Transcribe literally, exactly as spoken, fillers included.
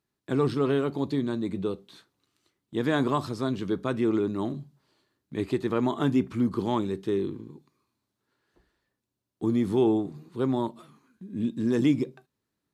Alors je leur ai raconté une anecdote. Il y avait un grand chazan, je ne vais pas dire le nom, mais qui était vraiment un des plus grands. Il était au niveau, vraiment, la ligue